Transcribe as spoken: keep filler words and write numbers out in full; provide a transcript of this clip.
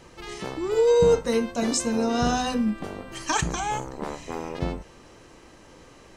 Woo! ten times na naman!